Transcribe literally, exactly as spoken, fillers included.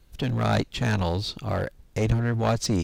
Left and right channels are eight hundred watts each.